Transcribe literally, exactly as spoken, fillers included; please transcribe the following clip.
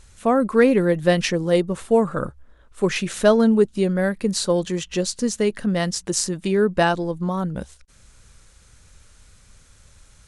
Far greater adventure lay before her, for she fell in with the American soldiers just as they commenced the severe Battle of Monmouth.